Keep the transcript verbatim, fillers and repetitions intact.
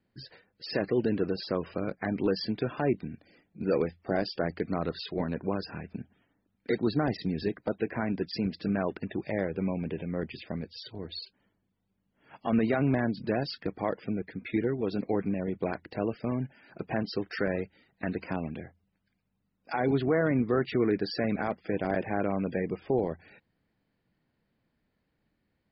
settled into the sofa, and listened to Haydn, though if pressed I could not have sworn it was Haydn. It was nice music, but the kind that seems to melt into air the moment it emerges from its source. On the young man's desk, apart from the computer, was an ordinary black telephone, a pencil tray, and a calendar. I was wearing virtually the same outfit I had had on the day before.